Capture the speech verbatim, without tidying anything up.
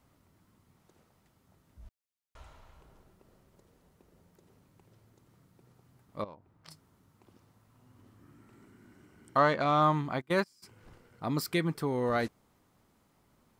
Oh. Alright, um, I guess I'm gonna skip into a right.